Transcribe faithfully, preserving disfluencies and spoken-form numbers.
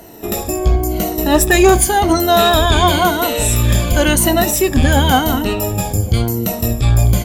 остается в нас раз и навсегда.